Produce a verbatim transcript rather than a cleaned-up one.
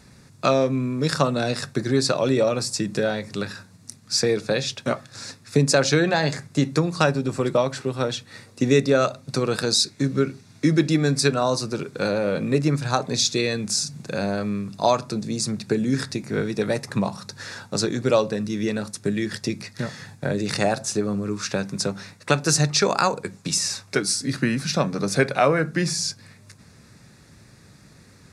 Ähm, ich kann eigentlich begrüßen alle Jahreszeiten eigentlich sehr fest. Ja. Ich finde es auch schön, eigentlich, die Dunkelheit, die du vorhin angesprochen hast, die wird ja durch ein über, überdimensionales oder äh, nicht im Verhältnis stehendes ähm, Art und Weise mit Beleuchtung äh, wieder wettgemacht. Also überall dann die Weihnachtsbeleuchtung, ja. äh, die Kerzen, die man aufstellt und so. Ich glaube, das hat schon auch etwas. Das, ich bin einverstanden. Das hat auch etwas.